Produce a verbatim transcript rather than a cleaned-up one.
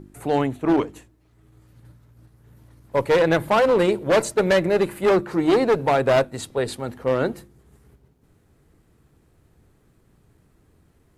flowing through it. Okay, and then finally, what's the magnetic field created by that displacement current?